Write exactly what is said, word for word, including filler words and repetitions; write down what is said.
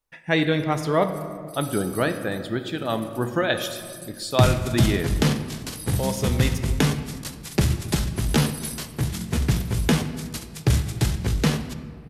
How are you doing, Pastor Rod? I'm doing great, thanks, Richard. I'm refreshed, excited for the year. Awesome, me too.